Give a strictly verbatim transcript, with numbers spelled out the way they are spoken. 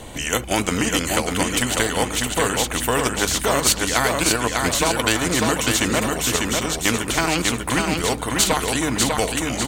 on the meeting held on Tuesday, August first, to further discuss the idea of consolidating emergency medical services in the towns of Greenville, Coxsackie, and New Baltimore.